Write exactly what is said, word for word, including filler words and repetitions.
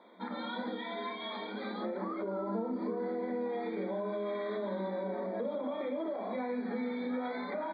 como sueño. Todo vale, uno. Y al fin la